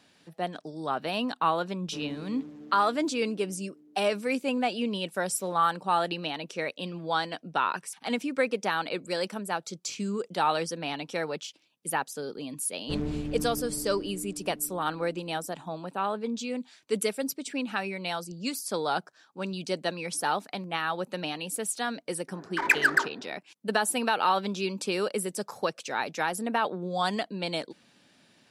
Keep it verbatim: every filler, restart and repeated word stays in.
I've been loving Olive and June. Olive and June gives you everything that you need for a salon-quality manicure in one box. And if you break it down, it really comes out to two dollars a manicure, which is absolutely insane. It's also so easy to get salon-worthy nails at home with Olive and June. The difference between how your nails used to look when you did them yourself and now with the Mani system is a complete game changer. The best thing about Olive and June, too, is it's a quick dry. Dries in about one minute.